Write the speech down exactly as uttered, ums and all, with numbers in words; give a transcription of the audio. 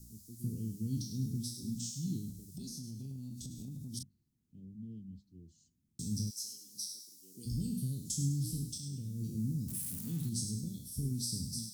for a rate increase each year, but this year they need to increase. Uh, we're milling this to us. And that's with one cart to thirteen dollars a month, an increase of about forty cents.